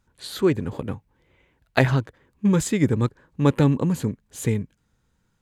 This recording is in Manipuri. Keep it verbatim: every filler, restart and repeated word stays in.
ꯁꯣꯏꯗꯅ ꯍꯣꯠꯅꯧ꯫ ꯑꯩꯍꯥꯛ ꯃꯁꯤꯒꯤꯗꯃꯛ ꯃꯇꯝ ꯑꯃꯁꯨꯡ ꯁꯦꯟ